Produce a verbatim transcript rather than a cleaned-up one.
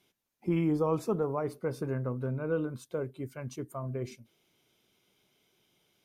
He is also the vice president of the Netherlands-Turkey Friendship Foundation.